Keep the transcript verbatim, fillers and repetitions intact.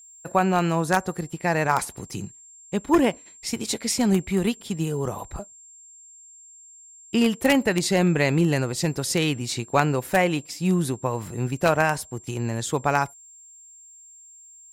quando hanno osato criticare Rasputin. Eppure si dice che siano i più ricchi di Europa. Il trenta dicembre millenovecentosedici, quando Felix Yusupov invitò Rasputin nel suo palazzo